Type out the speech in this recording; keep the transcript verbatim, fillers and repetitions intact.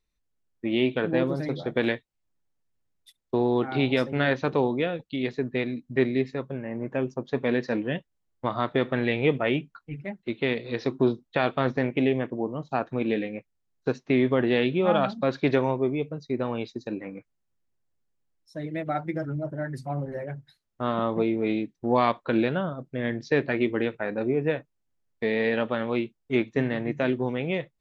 तो यही करते हैं वो तो अपन सही सबसे बात है। पहले। तो ठीक हाँ है, सही अपना ऐसा बात है। तो हो गया कि ऐसे दिल, दिल्ली से अपन नैनीताल सबसे पहले चल रहे हैं। वहां पे अपन लेंगे बाइक। ठीक है। ठीक है, ऐसे कुछ चार पांच दिन के लिए मैं तो बोल रहा हूँ साथ में ही ले लेंगे। सस्ती भी पड़ जाएगी और हाँ हाँ, आसपास की जगहों पे भी अपन सीधा वहीं से चल लेंगे। सही में बात भी कर लूंगा, थोड़ा डिस्काउंट हो जाएगा। हाँ वही वही, वो आप कर लेना अपने एंड से ताकि बढ़िया फायदा भी हो जाए। फिर अपन वही एक दिन हम्म, नैनीताल घूमेंगे।